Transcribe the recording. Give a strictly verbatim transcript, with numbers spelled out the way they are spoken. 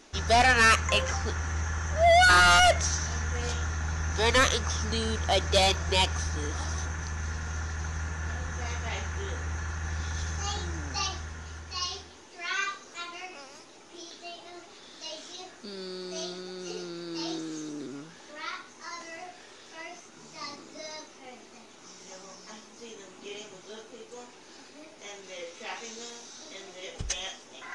You better not include... What? You better not include a dead Nexus.